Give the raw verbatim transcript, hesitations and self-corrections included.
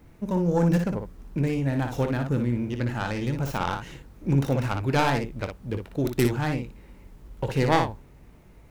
กังวลถ้าเกิดแบบในอนาคตนะเผื่อมึงมีปัญหาอะไรเรื่องภาษามึงโทรมาถามกูได้แบบเดี๋ยวกูติวให้โอเคป่ะ